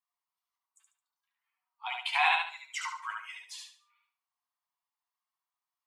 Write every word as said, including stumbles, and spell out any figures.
I can interpret it